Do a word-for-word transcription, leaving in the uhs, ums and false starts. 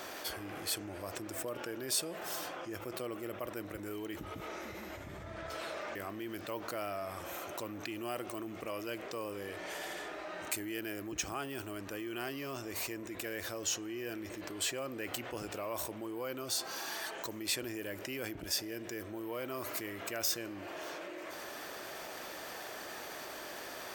y somos bastante fuertes en eso, y después todo lo que es la parte de emprendedurismo. A mí me toca continuar con un proyecto de, que viene de muchos años, noventa y un años, de gente que ha dejado su vida en la institución, de equipos de trabajo muy buenos, comisiones directivas y presidentes muy buenos que, que hacen